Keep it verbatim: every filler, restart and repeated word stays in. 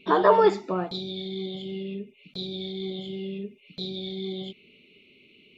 А домой спать.